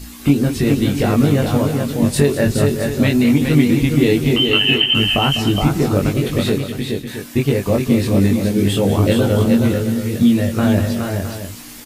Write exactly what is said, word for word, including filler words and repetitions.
gener til at blive gammel, jeg tror. Jeg selv, altså, mændene i min familie, de bliver ikke, min fars side, de bliver godt nok ikke specielt. Det kan jeg godt blive sådan lidt nervøs over allerede i en alder af